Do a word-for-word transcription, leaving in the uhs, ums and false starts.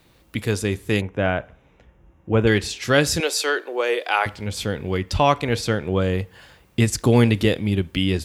because they think that whether it's dressed in a certain way, act in a certain way, talk in a certain way, it's going to get me to be as